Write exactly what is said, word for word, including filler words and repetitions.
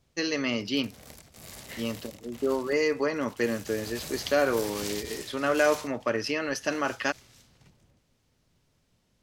el de Medellín. Y entonces yo ve, bueno, pero entonces, pues claro, eh, es un hablado como parecido, no es tan marcado.